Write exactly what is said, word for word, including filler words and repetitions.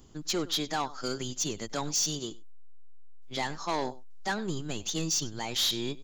就知道和理解的东西。然后，当你每天醒来时，